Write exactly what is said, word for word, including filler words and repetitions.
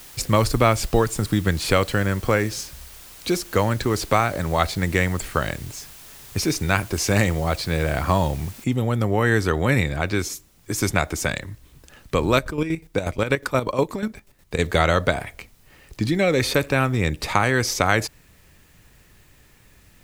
Most about sports since we've been sheltering in place? Just going to a spot and watching a game with friends. It's just not the same watching it at home. Even when the Warriors are winning, I just, it's just not the same. But luckily, the Athletic Club Oakland, they've got our back. Did you know they shut down the entire side